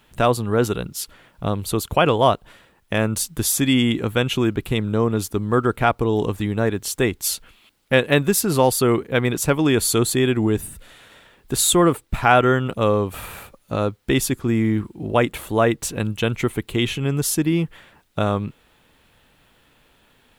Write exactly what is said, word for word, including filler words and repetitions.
thousand residents. Um, so it's quite a lot. And the city eventually became known as the murder capital of the United States. And, and this is also, I mean, it's heavily associated with this sort of pattern of uh, basically white flight and gentrification in the city. Um,